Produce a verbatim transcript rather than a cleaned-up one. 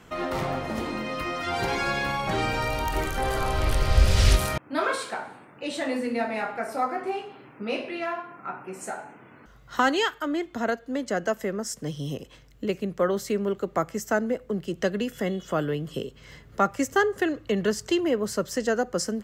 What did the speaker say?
नमस्कार, Asia news India में आपका स्वागत है। मैं प्रिया आपके साथ। हानिया आमिर भारत में ज्यादा फेमस नहीं है, लेकिन पड़ोसी मुल्क पाकिस्तान में उनकी तगड़ी फैन फॉलोइंग है। पाकिस्तान फिल्म इंडस्ट्री में वो सबसे ज्यादा पसंद